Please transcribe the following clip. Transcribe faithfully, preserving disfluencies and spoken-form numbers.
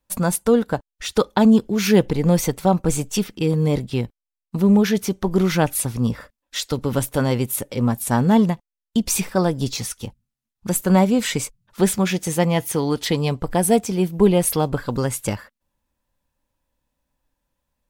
настолько, что они уже приносят вам позитив и энергию. Вы можете погружаться в них, чтобы восстановиться эмоционально и психологически. Восстановившись, вы сможете заняться улучшением показателей в более слабых областях.